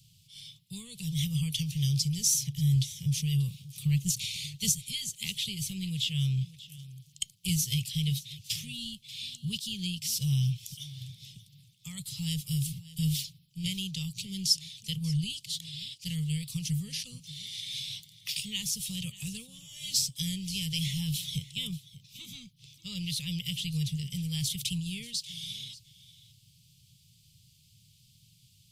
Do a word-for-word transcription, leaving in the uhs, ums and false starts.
Org, I have a hard time pronouncing this, and I'm sure they will correct this. This is actually something which um, is a kind of pre-WikiLeaks uh, archive of of many documents that were leaked, that are very controversial, classified or otherwise, and yeah, they have, you know, oh, I'm just, I'm actually going through that in the last fifteen years.